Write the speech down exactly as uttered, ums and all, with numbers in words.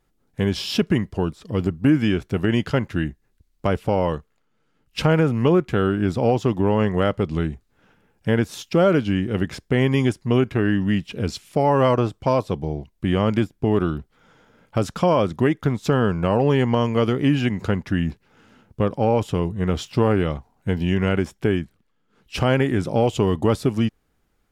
and its shipping ports are the busiest of any country, by far. China's military is also growing rapidly, and its strategy of expanding its military reach as far out as possible beyond its border has caused great concern not only among other Asian countries, but also in Australia and the United States. China is also aggressively